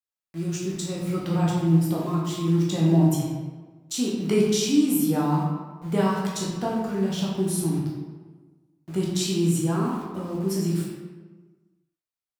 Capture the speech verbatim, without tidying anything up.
eu știu ce fluturași prin stomac și nu știu ce emoții, ci decizia de a accepta lucrurile așa cum sunt. Decizia, cum să zic,